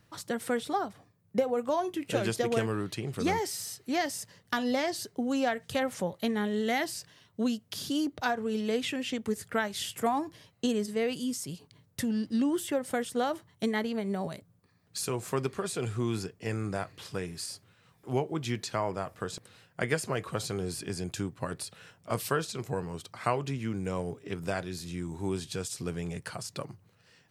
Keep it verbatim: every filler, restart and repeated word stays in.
was their first love. They were going to church. It just they became were, a routine for them. Yes, yes. Unless we are careful and unless we keep our relationship with Christ strong, it is very easy to lose your first love and not even know it. So for the person who's in that place, what would you tell that person? I guess my question is is in two parts. Uh, first and foremost, how do you know if that is you who is just living a custom?